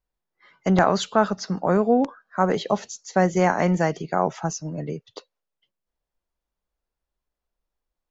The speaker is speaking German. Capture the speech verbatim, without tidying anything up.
In der Aussprache zum Euro habe ich oft zwei sehr einseitige Auffassungen erlebt.